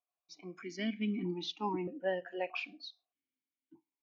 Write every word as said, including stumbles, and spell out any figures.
in preserving and restoring their collections.